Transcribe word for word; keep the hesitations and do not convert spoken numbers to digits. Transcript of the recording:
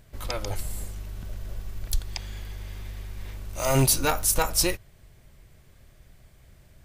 Clever. And that's that's it.